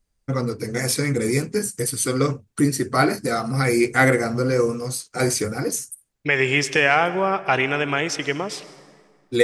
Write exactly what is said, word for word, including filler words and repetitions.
Cuando tengas esos ingredientes, esos son los principales, ya vamos a ir agregándole unos adicionales. Me dijiste agua, harina de maíz y qué más.